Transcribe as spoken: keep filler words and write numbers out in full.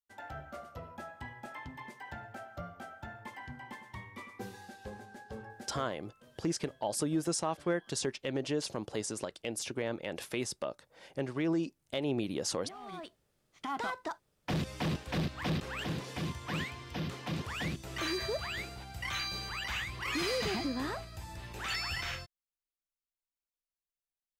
Time. Police can also use the software to search images from places like Instagram and Facebook, and really any media source.